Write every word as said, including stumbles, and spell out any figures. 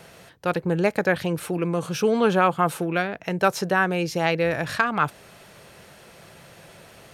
Dat ik me lekkerder ging voelen, me gezonder zou gaan voelen. En dat ze daarmee zeiden, uh, ga maar.